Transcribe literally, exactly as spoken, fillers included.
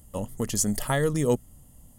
which is entirely open